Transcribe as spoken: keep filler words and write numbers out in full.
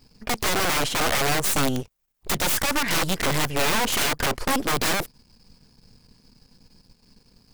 Determination L L C. To discover how you can have your own show completely done